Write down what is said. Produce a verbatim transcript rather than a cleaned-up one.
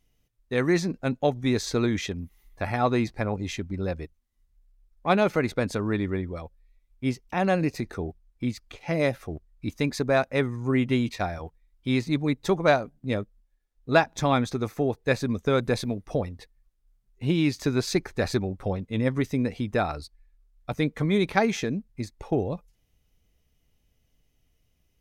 There isn't an obvious solution to how these penalties should be levied. I know Freddie Spencer really, really well. He's analytical. He's careful. He thinks about every detail. He is, if we talk about, you know, lap times to the fourth decimal, third decimal point, he is to the sixth decimal point in everything that he does. I think communication is poor.